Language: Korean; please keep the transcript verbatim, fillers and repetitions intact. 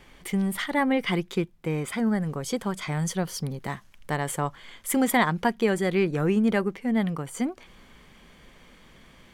든 사람을 가리킬 때 사용하는 것이 더 자연스럽습니다. 따라서 스무 살 안팎의 여자를 여인이라고 표현하는 것은